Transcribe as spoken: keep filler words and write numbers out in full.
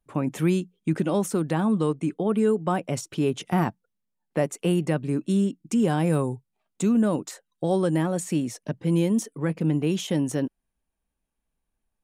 Point three, you can also download the Audio by S P H app. That's A W E D I O. Do note, all analyses, opinions, recommendations, and